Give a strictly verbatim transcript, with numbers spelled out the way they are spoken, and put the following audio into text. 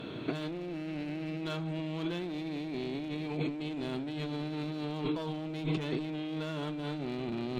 أنه لن يؤمن من قومك إلا من